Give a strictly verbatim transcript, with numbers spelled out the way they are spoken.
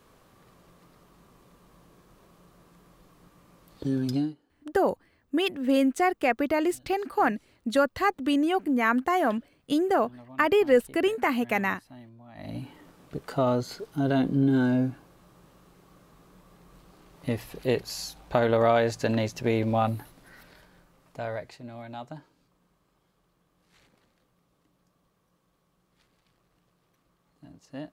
ᱫᱚ ᱢᱤᱫ ᱵᱷᱮᱧᱪᱟᱨ ᱠᱮᱯᱤᱴᱟᱞᱤᱥᱴ ᱴᱷᱮᱱ ᱠᱷᱚᱱ ᱡᱚᱛᱷᱟᱛ ᱵᱤᱱᱤᱭᱳᱜ ᱧᱟᱢ ᱛᱟᱭᱚᱢ ᱤᱧ ᱫᱚ ᱟᱹᱰᱤ ᱨᱟᱹᱥᱠᱟᱹ ᱨᱤᱧ ᱛᱟᱦᱮᱸ ᱠᱟᱱᱟ ᱾ Because I don't know if it's polarized and needs to be in one direction or another. That's it.